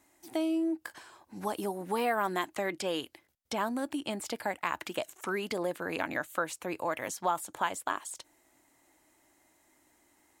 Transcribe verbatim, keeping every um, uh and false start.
Think what you'll wear on that third date. Download the Instacart app to get free delivery on your first three orders while supplies last.